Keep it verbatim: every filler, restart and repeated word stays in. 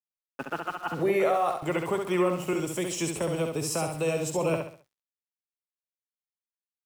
We are going to quickly run through the fixtures coming up this Saturday. I just want to